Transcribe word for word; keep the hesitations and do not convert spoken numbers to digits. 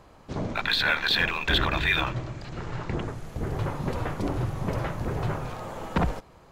A pesar de ser un desconocido.